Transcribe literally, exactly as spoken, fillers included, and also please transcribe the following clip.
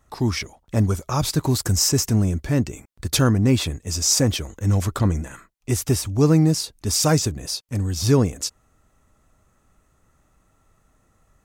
crucial. And with obstacles consistently impending, determination is essential in overcoming them. It's this willingness, decisiveness, and resilience